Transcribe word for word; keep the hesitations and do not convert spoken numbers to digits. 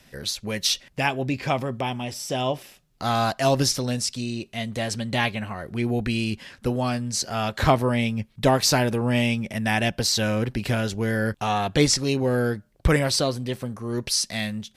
which that will be covered by myself, uh, Elvis Delinsky, and Desmond Dagenhart. We will be the ones uh, covering Dark Side of the Ring in that episode because we're uh, basically we're putting ourselves in different groups and